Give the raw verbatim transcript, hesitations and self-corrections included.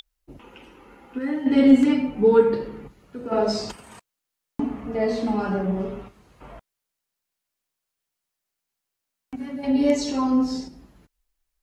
Well, there is a boat to cross. There's no other boat. There may be a stones.